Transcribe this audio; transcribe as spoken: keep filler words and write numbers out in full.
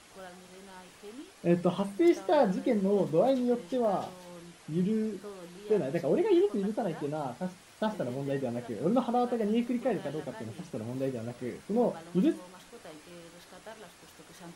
ご覧に入れない手にえっと発生した事件の度合いによっては許せない。だから俺が許す許さないっていうのは確したら問題ではなく、俺の腹渡が煮えくり返るかどうかっていうのは確したら問題ではなく、その許す